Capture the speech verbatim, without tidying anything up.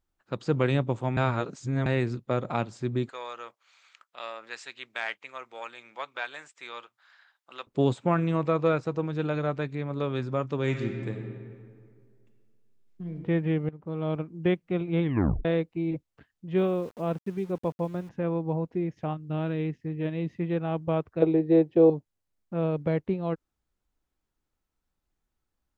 सबसे बढ़िया परफॉर्म है इस पर आरसीबी का। और अ, जैसे कि बैटिंग और बॉलिंग बहुत बैलेंस थी, और मतलब पोस्टपोन नहीं होता तो ऐसा तो मुझे लग रहा था कि मतलब इस बार तो वही जीतते हैं। जी जी बिल्कुल। और देख के यही लगता है कि जो आरसीबी का परफॉर्मेंस है वो बहुत ही शानदार है इस सीजन। इस सीजन आप बात कर लीजिए जो बैटिंग और